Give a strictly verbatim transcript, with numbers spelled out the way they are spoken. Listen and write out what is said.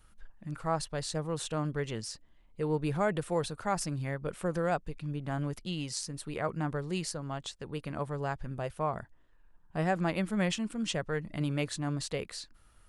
and crossed by several stone bridges. It will be hard to force a crossing here, but further up it can be done with ease, since we outnumber Lee so much that we can overlap him by far. I have my information from Shepard, and he makes no mistakes.